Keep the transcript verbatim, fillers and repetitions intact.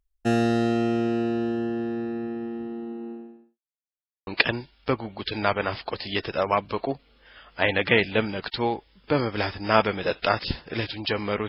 ቀን በጉጉትና በናፍቆት እየተጠባበቁ አይነጋ የለም ነክቶ በመብላትና በመጠጣት እለቱን ጀመሩ